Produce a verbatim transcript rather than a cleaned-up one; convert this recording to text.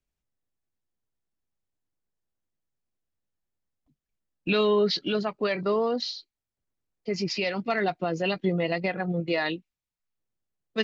Los, los acuerdos que se hicieron para la paz de la Primera Guerra Mundial,